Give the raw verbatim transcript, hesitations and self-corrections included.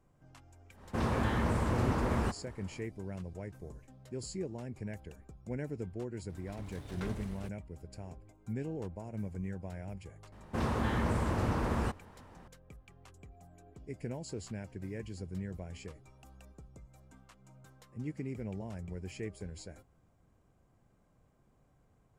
The second shape around the whiteboard, you'll see a line connector. Whenever the borders of the object you're moving line up with the top, middle or bottom of a nearby object. It can also snap to the edges of the nearby shape. And you can even align where the shapes intersect.